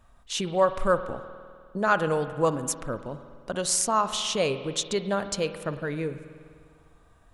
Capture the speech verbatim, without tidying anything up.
She wore purple, not an old woman's purple, but a soft shade which did not take from her youth.